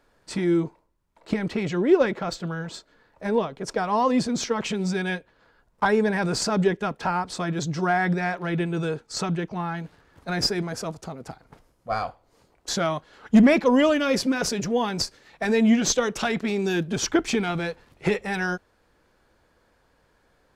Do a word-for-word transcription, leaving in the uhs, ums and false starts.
to Camtasia Relay customers. And look, it's got all these instructions in it. I even have the subject up top, so I just drag that right into the subject line, and I save myself a ton of time. Wow. So you make a really nice message once, and then you just start typing the description of it, hit enter,